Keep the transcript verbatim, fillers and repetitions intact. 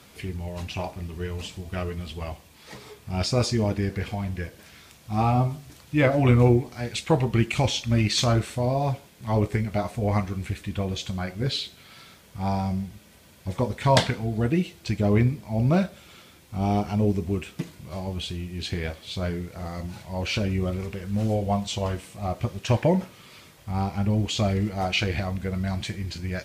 a few more on top, and the reels will go in as well. Uh, so that's the idea behind it. Um, yeah, all in all, it's probably cost me so far, I would think, about four hundred and fifty dollars to make this. Um, I've got the carpet all ready to go in on there, uh, and all the wood obviously is here. So um, I'll show you a little bit more once I've uh, put the top on, uh, and also uh, show you how I'm going to mount it into the